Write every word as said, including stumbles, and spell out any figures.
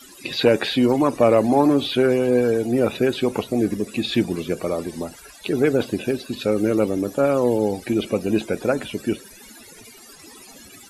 και σε αξίωμα παρά μόνο σε μια θέση όπως ήταν η Δημοτική Σύμβουλος, για παράδειγμα. Και βέβαια στη θέση της ανέλαβε μετά ο κ. Παντελής Πετράκης, ο οποίος